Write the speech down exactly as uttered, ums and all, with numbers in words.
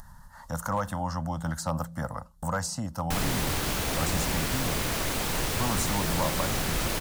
И открывать его уже будет Александр Первый. В России того времени российское пиво было всего два памятника.